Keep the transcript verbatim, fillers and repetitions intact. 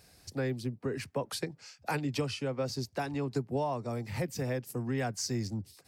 names in British boxing. Anthony Joshua versus Daniel Dubois going head-to-head for Riyadh season